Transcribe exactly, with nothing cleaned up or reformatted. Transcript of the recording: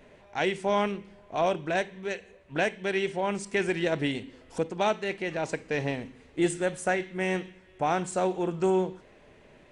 IPhone और black blackberry phones के ज़रिए भी खुतबा देखे जा सकते हैं। इस वेबसाइट में पाँच सौ उर्दू